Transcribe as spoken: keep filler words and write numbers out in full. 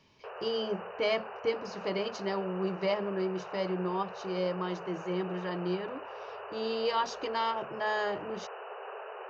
em te tempos diferentes, né? O inverno no hemisfério norte é mais dezembro, janeiro, e acho que na, na, nos